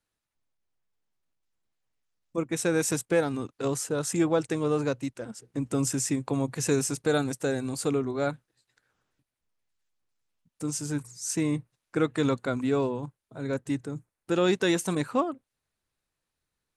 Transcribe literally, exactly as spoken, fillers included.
porque se desesperan, o, o sea, sí, igual tengo dos gatitas, entonces sí, como que se desesperan estar en un solo lugar. Entonces, eh, sí, creo que lo cambió al gatito. Pero ahorita ya está mejor.